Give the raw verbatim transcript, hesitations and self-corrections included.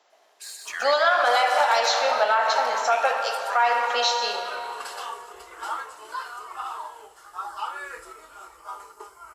Tuna, Malacca ice cream, belacan, and salted egg fried fish tin.